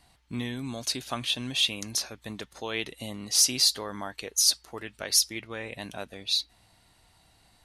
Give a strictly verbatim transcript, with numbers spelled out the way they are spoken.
New multifunction machines have been deployed in C-store markets supported by Speedway and others.